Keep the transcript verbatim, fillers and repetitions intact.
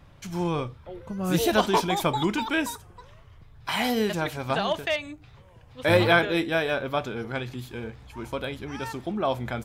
Spur. Oh. Guck mal. Sicher, dass du schon längst verblutet bist? Alter, verwandelt. Aufhängen. Ey, ja, ja, ja, ja, warte, kann ich nicht, äh, ich wollte eigentlich irgendwie, dass du rumlaufen kannst.